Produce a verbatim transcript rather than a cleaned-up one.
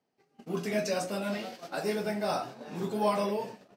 పూర్తిగా చేస్తానని, అదేవిధంగా మురుకువాడలో